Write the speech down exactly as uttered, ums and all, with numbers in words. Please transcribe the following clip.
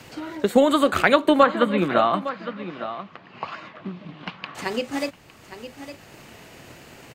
송은선수 강력도마 시도 중입니다. 장기팔에 장기팔에